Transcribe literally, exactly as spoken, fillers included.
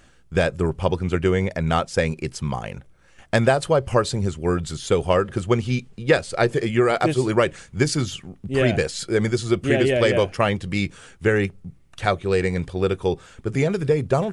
that the Republicans are doing and not saying it's mine. And that's why parsing his words is so hard, because when he, yes, I th- you're absolutely right. This is yeah. Priebus. I mean, this is a Priebus yeah, yeah, playbook yeah. trying to be very calculating and political. But at the end of the day, Donald